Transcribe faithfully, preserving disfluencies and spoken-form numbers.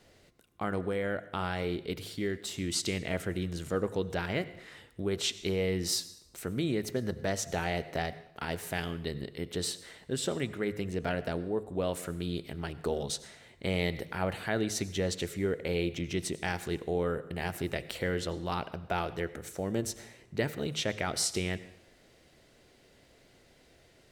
aren't aware, I adhere to Stan Efferding's vertical diet, which is, for me, it's been the best diet that I've found, and it just, there's so many great things about it that work well for me and my goals. And I would highly suggest, if you're a jiu-jitsu athlete or an athlete that cares a lot about their performance, definitely check out Stan